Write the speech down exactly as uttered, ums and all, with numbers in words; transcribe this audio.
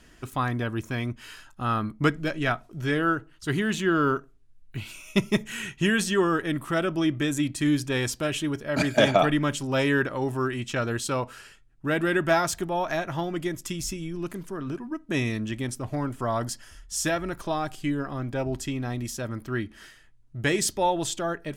to find everything. Um, but th- yeah, there. So here's your here's your incredibly busy Tuesday, especially with everything pretty much layered over each other. So Red Raider basketball at home against T C U, looking for a little revenge against the Horned Frogs. seven o'clock here on Double T ninety-seven point three. Baseball will start at